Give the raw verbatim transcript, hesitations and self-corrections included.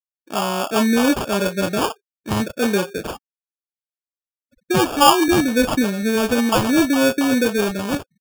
uh, a nurse or a Dada, and a Lepida. So how did Vishnu, who was a minor devotee in the Vedas,